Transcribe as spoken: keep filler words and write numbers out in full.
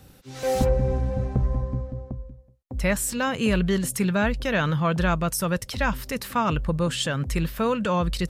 Tesla, elbilstillverkaren, har drabbats av ett kraftigt fall på börsen till följd av kritik